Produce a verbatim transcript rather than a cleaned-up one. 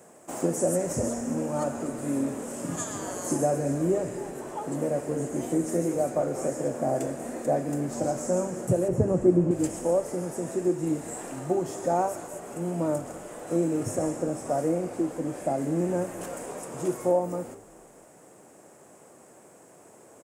Sua Excelência, num ato de cidadania, a primeira coisa que fez foi ligar para o secretário da administração. A Excelência não teve medido esforço no sentido de buscar uma eleição transparente, cristalina, de forma